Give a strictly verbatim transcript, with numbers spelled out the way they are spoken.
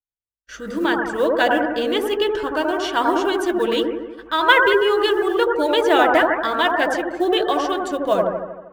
শুধুমাত্র কারণ এনএসই কে ঠকানোর সাহস হয়েছে বলেই আমার বিনিয়োগের মূল্য কমে যাওয়াটা আমার কাছে খুবই অসহ্যকর।